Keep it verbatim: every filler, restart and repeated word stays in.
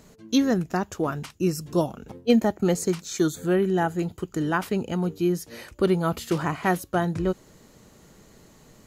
Even that one is gone. In that message, she was very loving, put the laughing emojis, putting out to her husband, look,